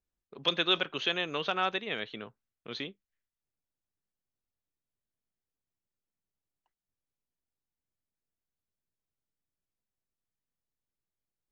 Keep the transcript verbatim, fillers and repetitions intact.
Ponte tú de percusiones, no usan la batería, me imagino. ¿O sí?